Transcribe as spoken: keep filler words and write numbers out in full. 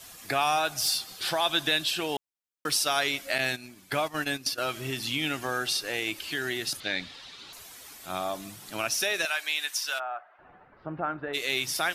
God's providential oversight and governance of his universe a curious thing. Um, and when I say that, I mean it's uh, sometimes a, a